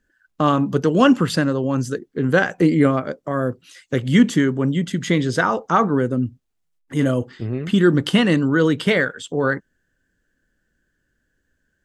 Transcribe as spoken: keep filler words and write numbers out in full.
Um, but the one percent of the ones that invest, you know, are like YouTube. When YouTube changes al- algorithm, you know, mm-hmm. Peter McKinnon really cares, or